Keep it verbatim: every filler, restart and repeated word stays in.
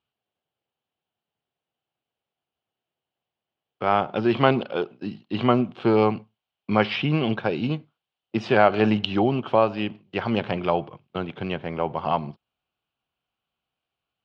Ja, also ich meine äh, i ich meine, für Maschinen und K I ist ja Religion quasi die haben ja keinen Glaube, ne? Die können ja keinen Glaube haben.